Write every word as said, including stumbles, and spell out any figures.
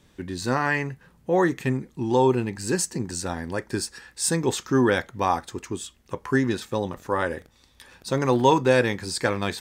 design, or you can load an existing design like this single screw rack box, which was a previous Filament Friday. So I'm going to load that in because it's got a nice